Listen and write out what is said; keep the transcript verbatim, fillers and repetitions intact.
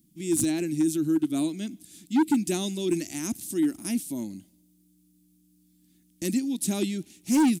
is at in his or her development, you can download an app for your iPhone. And it will tell you, hey,